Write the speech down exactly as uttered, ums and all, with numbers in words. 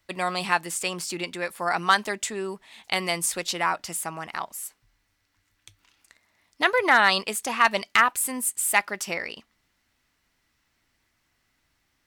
would normally have the same student do it for a month or two and then switch it out to someone else. Number nine is to have an absence secretary.